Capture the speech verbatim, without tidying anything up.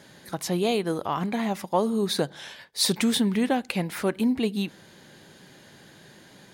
sekretariatet og andre her fra Rådhuset, så du som lytter kan få et indblik i,